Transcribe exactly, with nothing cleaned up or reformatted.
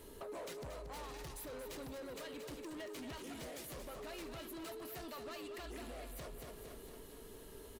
Solo konyolo bali putule tulaka Soba kai wazu no kusanga waikaka